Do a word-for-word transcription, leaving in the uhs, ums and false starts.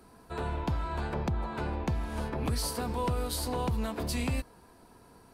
Мы с тобою словно птицы.